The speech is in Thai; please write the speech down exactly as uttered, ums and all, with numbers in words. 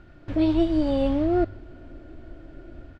ไม่ได้ยิน